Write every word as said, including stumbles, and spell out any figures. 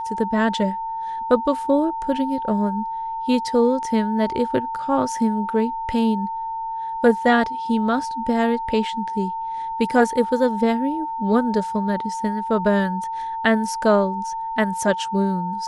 to the badger, but before putting it on, he told him that it would cause him great pain, but that he must bear it patiently, because it was a very wonderful medicine for burns and scalds and such wounds.